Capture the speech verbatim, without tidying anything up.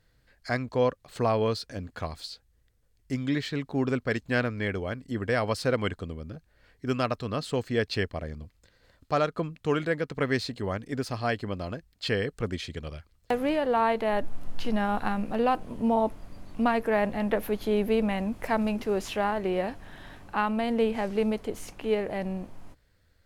ആങ്കോർ flowers and crafts. ഇംഗ്ലീഷിൽ കൂടുതൽ പരിജ്ഞാനം നേടുവാൻ ഇവിടെ അവസരമൊരുക്കുന്നുവെന്ന് ഇത് നടത്തുന്ന സോഫിയ ചെ പറയുന്നു. പലർക്കും തൊഴിൽ രംഗത്ത് പ്രവേശിക്കുവാൻ ഇത് സഹായിക്കുമെന്നാണ് ചെ പ്രതീക്ഷിക്കുന്നത്. I realized that you know um, a lot more migrant and refugee women coming to Australia uh, mainly have limited skill and